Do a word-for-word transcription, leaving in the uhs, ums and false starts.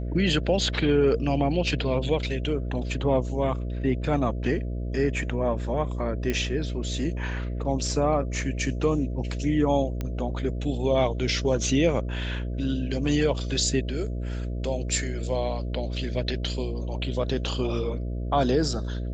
Oui, je pense que normalement, tu dois avoir les deux. Donc, tu dois avoir des canapés et tu dois avoir euh, des chaises aussi. Comme ça, tu, tu donnes au client donc, le pouvoir de choisir le meilleur de ces deux. Donc, tu vas, donc, il va être, donc, il va être euh, à l'aise